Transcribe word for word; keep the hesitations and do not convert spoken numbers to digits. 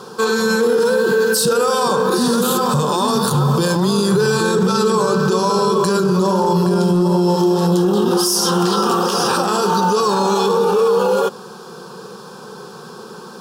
چرا آخ بمیره برا داغ ناموس حق دار